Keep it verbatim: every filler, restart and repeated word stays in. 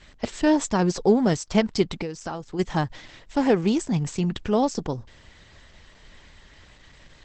At first I was almost tempted to go south with her, for her reasoning seemed plausible.